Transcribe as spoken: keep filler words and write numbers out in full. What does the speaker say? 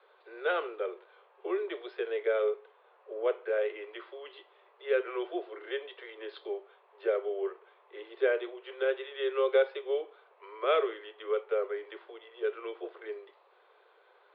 namdal holnde bo Sénégal wadda e ndefuuji ɗi aduna fof renndito UNESCO jaabowol e hitaande ujunnaje ɗiɗi e nogas e goo maaroye liɗɗi waddama e ndefuuji ɗi aduna fof renndi